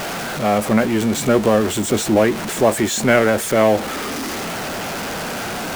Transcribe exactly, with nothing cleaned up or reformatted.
uh, if we're not using the snowblower, because it's just light, fluffy snow that fell